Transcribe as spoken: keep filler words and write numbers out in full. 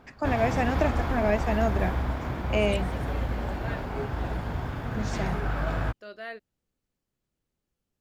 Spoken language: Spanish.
estás con la cabeza en otra, estás con la cabeza en otra. Eh, Sí, sí, sí, total, no sé. total.